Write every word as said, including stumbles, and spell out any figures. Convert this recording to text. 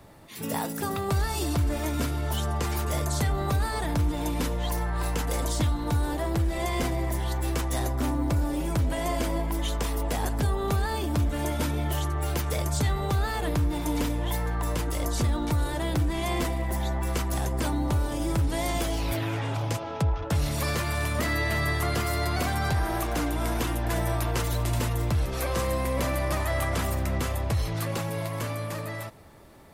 Dacă mă iubești, de ce mă rănești? De ce mă rănești? Dacă mă iubești, dacă mă iubești, de ce mă rănești? De ce mă rănești? Dacă mă iubești.